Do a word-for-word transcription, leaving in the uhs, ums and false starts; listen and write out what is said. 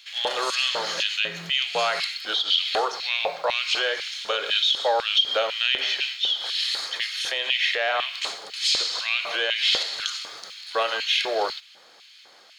on their own and they feel like this is a worthwhile project, but as far as donations to finish out the project, they're running short.